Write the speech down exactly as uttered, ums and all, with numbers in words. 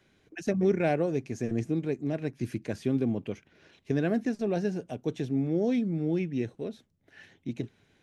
Me hace muy raro de que se necesite un re- una rectificación de motor. Generalmente esto lo haces a coches muy, muy viejos y que